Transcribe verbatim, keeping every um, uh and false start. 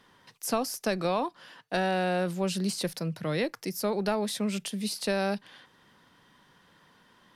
Co z tego e, włożyliście w ten projekt i co udało się rzeczywiście